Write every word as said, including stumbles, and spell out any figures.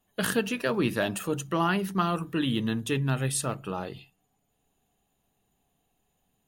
Ychydig a wyddent fod blaidd mawr blin yn dyn ar ei sodlau.